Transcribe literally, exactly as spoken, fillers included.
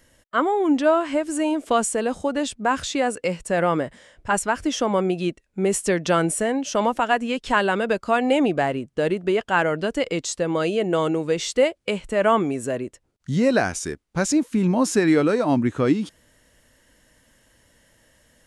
اما اونجا حفظ این فاصله خودش بخشی از احترامه. پس وقتی شما میگید میستر جانسن، شما فقط یک کلمه به کار نمیبرید، دارید به یک قرارداد اجتماعی نانوشته احترام میذارید. یه لحظه، پس این فیلم‌ها و سریال‌های آمریکایی